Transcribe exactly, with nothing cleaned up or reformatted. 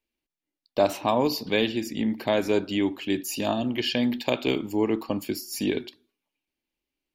Das Haus, welches ihm Kaiser Diokletian geschenkt hatte, wurde konfisziert.